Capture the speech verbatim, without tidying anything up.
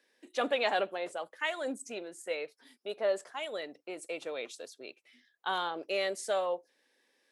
jumping ahead of myself, Kylan's team is safe because Kylan is H O H this week. Um, and so